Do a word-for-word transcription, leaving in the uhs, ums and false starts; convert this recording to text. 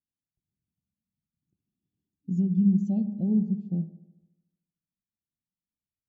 Зайди на сайт эл вэ эф.